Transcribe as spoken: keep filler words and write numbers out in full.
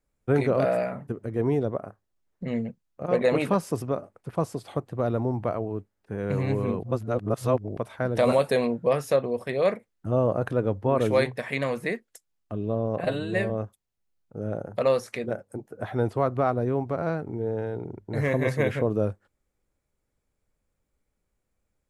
رنجة اه يبقى تبقى جميلة بقى. مم. يبقى اه جميل. وتفصص بقى، تفصص تحط بقى ليمون بقى وت... وبس ده بصل وفتح حالك بقى. طماطم وبصل وخيار اه أكلة جبارة وشوية دي. طحينة وزيت. الله قلب. الله. لا, خلاص كده. لا انت احنا نتوعد بقى على يوم بقى ن... نخلص المشوار ده.